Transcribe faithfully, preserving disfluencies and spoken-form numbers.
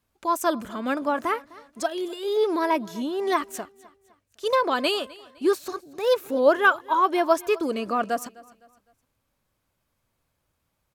पसल भ्रमण गर्दा जहिल्यै मलाई घिन लाग्छ किनभने यो सधैँ फोहोर र अव्यवस्थित हुने गर्दछ।